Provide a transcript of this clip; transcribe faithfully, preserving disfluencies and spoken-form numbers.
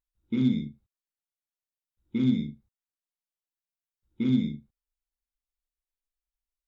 E, E, E.